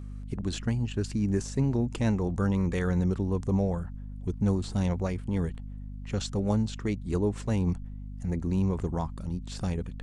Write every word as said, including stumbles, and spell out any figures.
It was strange to see this single candle burning there in the middle of the moor, with no sign of life near it, just the one straight yellow flame and the gleam of the rock on each side of it.